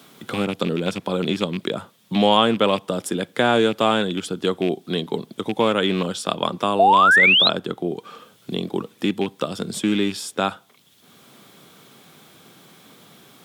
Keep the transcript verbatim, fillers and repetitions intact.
koirat on yleensä paljon isompia. Mua aina pelottaa, että sille käy jotain, just että joku, niin kuin, joku koira innoissaan vaan tallaa sen tai että joku niin kuin, tiputtaa sen sylistä.